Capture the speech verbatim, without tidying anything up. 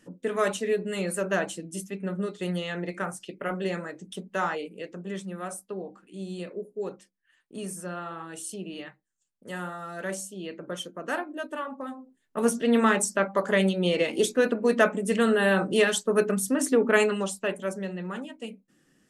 первоочередные задачи, действительно внутренние американские проблемы, это Китай, это Ближний Восток и уход из Сирии, России, это большой подарок для Трампа, воспринимается так, по крайней мере, и что это будет определенное, и что в этом смысле Украина может стать разменной монетой